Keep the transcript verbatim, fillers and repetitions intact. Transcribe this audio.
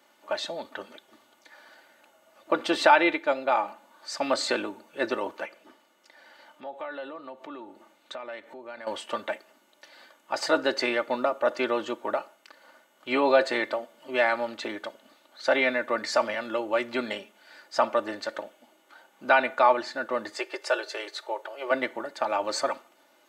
అవకాశం ఉంటుంది. కొంచెం శారీరకంగా సమస్యలు ఎదురవుతాయి. మోకాళ్ళలో నొప్పులు చాలా ఎక్కువగానే వస్తుంటాయి. అశ్రద్ధ చేయకుండా ప్రతిరోజు కూడా యోగా చేయటం, వ్యాయామం చేయటం, సరి అయినటువంటి సమయంలో వైద్యుణ్ణి సంప్రదించటం, దానికి కావలసినటువంటి చికిత్సలు చేయించుకోవటం ఇవన్నీ కూడా చాలా అవసరం.